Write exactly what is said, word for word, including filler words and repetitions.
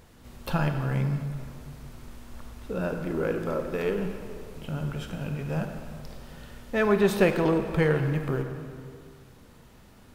time ring. So that would be right about there. So I'm just going to do that. And we just take a little pair of nipper